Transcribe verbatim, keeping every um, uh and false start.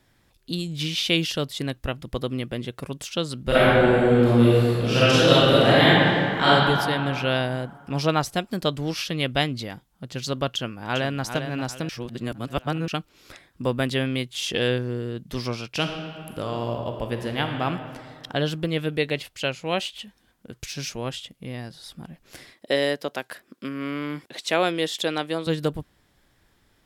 I dzisiejszy odcinek prawdopodobnie będzie krótszy, z braku nowych rzeczy do opowiadania, ale obiecujemy, że może następny to dłuższy nie będzie, chociaż zobaczymy, ale Czym, następny, ale, następny, ale... bo będziemy mieć yy, dużo rzeczy do opowiedzenia wam, ale żeby nie wybiegać w przeszłość, w przyszłość, Jezus Maria, yy, to tak, yy, chciałem jeszcze nawiązać do